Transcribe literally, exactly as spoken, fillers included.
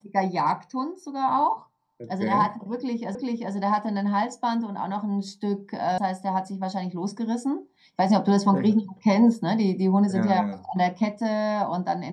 Jagdhund sogar auch. Also der Okay. hat wirklich, also wirklich, also der hatte ein Halsband und auch noch ein Stück, äh, das heißt, der hat sich wahrscheinlich losgerissen. Ich weiß nicht, ob du das von Ja, Griechenland kennst, ne? Die, die Hunde sind ja ja, ja. an der Kette und dann in